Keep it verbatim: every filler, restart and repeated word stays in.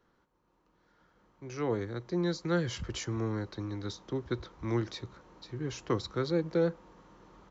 джой а ты не знаешь почему это недоступет мультик тебе что сказать да